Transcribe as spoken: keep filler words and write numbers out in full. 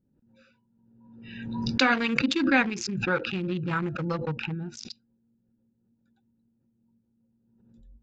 Darling, could you grab me some throat candy down at the local chemist?